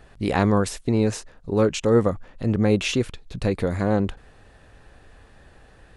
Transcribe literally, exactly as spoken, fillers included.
The amorous Phineas lurched over and made shift to take her hand.